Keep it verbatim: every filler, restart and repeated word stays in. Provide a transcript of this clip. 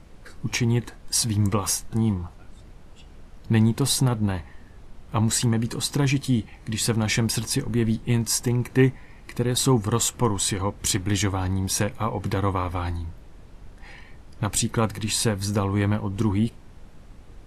učinit svým vlastním. Není to snadné a musíme být ostražití, když se v našem srdci objeví instinkty, které jsou v rozporu s jeho přibližováním se a obdarováváním. Například, když se vzdalujeme od druhých,